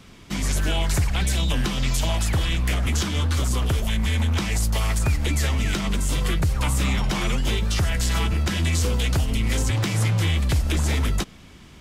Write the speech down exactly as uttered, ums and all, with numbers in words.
Jesus walks, I tell them money talks, blink, got me chill cause I'm living in an icebox. They tell me I've been slipping, I say I'm wide awake, tracks hot and bendy, so they call me Mister Easy Big. They say the